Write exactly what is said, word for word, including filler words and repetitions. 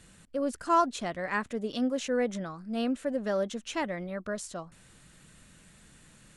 It was called Cheddar after the English original, named for the village of Cheddar near Bristol.